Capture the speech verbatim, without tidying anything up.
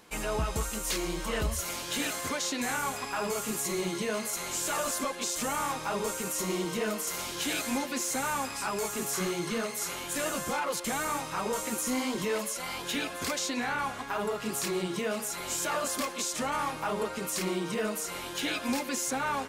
You know I will continue. Keep pushing out, I will continue. Solid smoking strong, I will continue. Keep moving sound, I will continue. Till the bottle's gone, I will continue. Keep pushing out, I will continue. Solid smoking strong, I will continue. Keep moving sound.